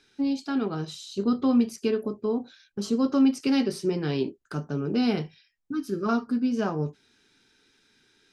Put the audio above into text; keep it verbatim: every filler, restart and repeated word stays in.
にしたのが仕事を見つけること。仕事を見つけないと住めないかったので、まずワークビザを